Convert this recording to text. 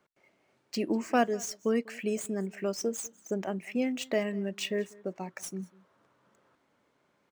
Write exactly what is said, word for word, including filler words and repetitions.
Die Ufer des ruhig fließenden Flusses sind an vielen Stellen mit Schilf bewachsen.